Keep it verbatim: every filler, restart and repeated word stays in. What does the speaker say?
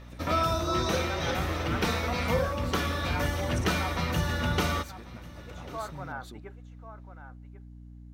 چیکار کنم دیگه؟ چیکار کنم دیگه؟